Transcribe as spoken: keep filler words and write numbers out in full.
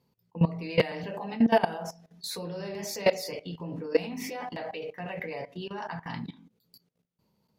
Como actividades recomendadas, solo debe hacerse y con prudencia la pesca recreativa a caña.